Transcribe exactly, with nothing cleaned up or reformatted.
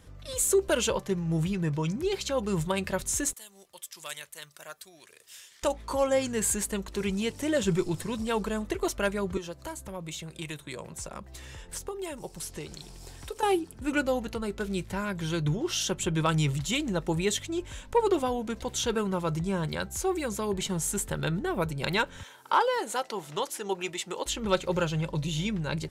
I super, że o tym mówimy, bo nie chciałbym w Minecraft systemu odczuwania temperatury. To kolejny system, który nie tyle, żeby utrudniał grę, tylko sprawiałby, że ta stałaby się irytująca. Wspomniałem o pustyni. Tutaj wyglądałoby to najpewniej tak, że dłuższe przebywanie w dzień na powierzchni powodowałoby potrzebę nawadniania, co wiązałoby się z systemem nawadniania, ale za to w nocy moglibyśmy otrzymywać obrażenia od zimna, gdzie